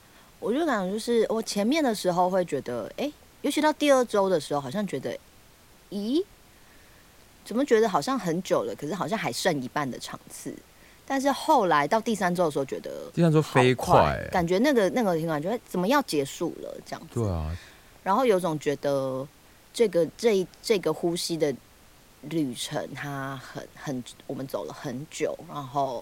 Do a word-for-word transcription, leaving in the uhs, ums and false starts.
我就感觉就是我前面的时候会觉得，哎、欸，尤其到第二周的时候，好像觉得，咦，怎么觉得好像很久了，可是好像还剩一半的场次。但是后来到第三周的时候，觉得第三周飞快、欸，感觉那个那个感觉怎么要结束了这样子。对啊。然后有种觉得这个这这个呼吸的旅程，它很很我们走了很久，然后